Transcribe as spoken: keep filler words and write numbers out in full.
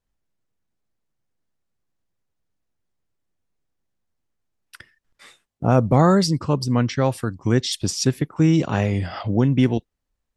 Uh, bars and clubs in Montreal for glitch specifically, I wouldn't be able.